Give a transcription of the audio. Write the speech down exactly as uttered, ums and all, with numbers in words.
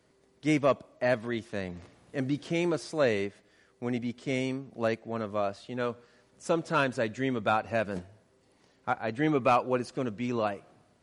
gave up everything and became a slave when he became like one of us. You know, sometimes I dream about heaven. I, I dream about what it's going to be like